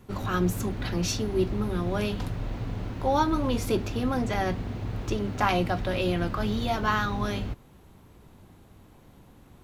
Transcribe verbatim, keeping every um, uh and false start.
ความสุขทั้งชีวิตมึงนะเว้ยก็ว่ามึงมีสิทธิ์ที่มึงจะจริงใจกับตัวเองแล้วก็เหี้ยบ้างเว้ย